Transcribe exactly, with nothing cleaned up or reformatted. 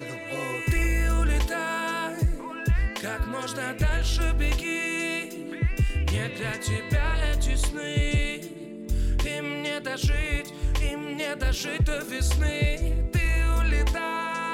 Ты улетай, как можно дальше беги. Не для тебя эти сны, им не дожить, им не дожить до весны. Ты улетай.